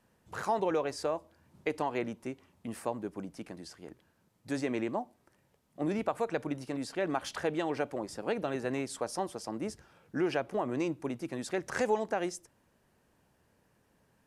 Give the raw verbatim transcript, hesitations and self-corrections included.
prendre leur essor est en réalité une forme de politique industrielle. Deuxième élément, on nous dit parfois que la politique industrielle marche très bien au Japon. Et c'est vrai que dans les années soixante soixante-dix, le Japon a mené une politique industrielle très volontariste.